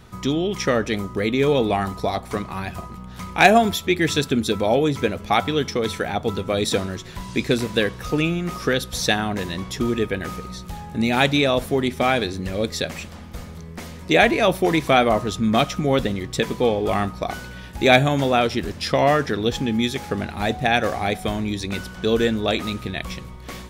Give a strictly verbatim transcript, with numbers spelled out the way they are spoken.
Dual charging radio alarm clock from iHome. iHome speaker systems have always been a popular choice for Apple device owners because of their clean, crisp sound and intuitive interface, and the I D L forty-five is no exception. The I D L forty-five offers much more than your typical alarm clock. The iHome allows you to charge or listen to music from an iPad or iPhone using its built-in Lightning connection.